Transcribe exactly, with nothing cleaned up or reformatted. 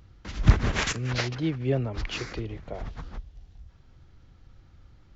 найди веном четыре ка